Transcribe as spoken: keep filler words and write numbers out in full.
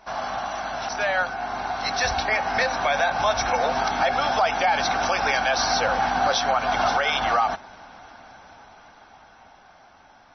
He's there. You just can't miss by that much, Cole. A move like that is completely unnecessary, unless you want to degrade your opponent.